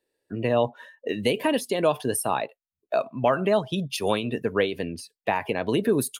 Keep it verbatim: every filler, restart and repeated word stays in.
Martindale, they kind of stand off to the side. Uh, Martindale, he joined the Ravens back in, I believe it was